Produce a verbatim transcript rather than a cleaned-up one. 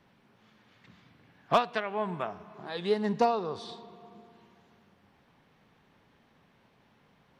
Otra bomba, ahí vienen todos.